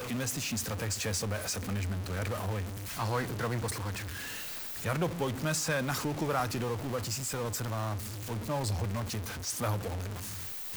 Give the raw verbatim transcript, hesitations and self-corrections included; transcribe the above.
Investiční strateg z ČSOB Asset Managementu. Jardo, ahoj. Ahoj, zdravím posluchače. Jardo, pojďme se na chvilku vrátit do roku dva tisíce dvacet dva. Pojďme ho zhodnotit z tvého pohledu.